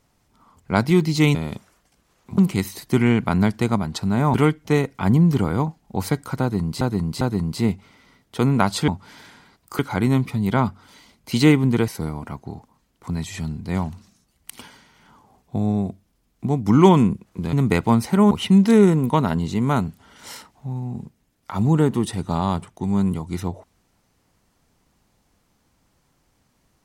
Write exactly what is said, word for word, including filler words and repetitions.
라디오 디제이는 게스트들을 만날 때가 많잖아요. 그럴 때 안 힘들어요? 어색하다든지 하든지 하든지 저는 낯을 그 가리는 편이라 디제이분들 했어요 라고 보내주셨는데요. 어, 뭐 물론 네, 매번 새로운 힘든 건 아니지만 어, 아무래도 제가 조금은 여기서